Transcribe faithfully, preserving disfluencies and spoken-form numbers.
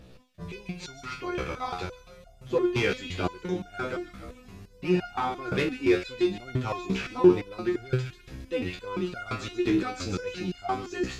Zum Steuerberater. Soll der sich damit umärgern können? Der aber, wenn er zu den neuntausend Schlauen im Lande gehört, denkt gar nicht daran, sich mit dem ganzen Rechenkram selbst